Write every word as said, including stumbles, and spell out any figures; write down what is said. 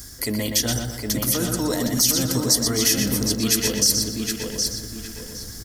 In nature, took vocal and instrumental inspiration from the Beach Boys.